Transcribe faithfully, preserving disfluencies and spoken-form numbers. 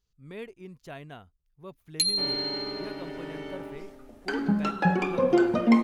Made in China व flamingo या कंपन्यांतर्फे coat pant उपलब्ध आहेत.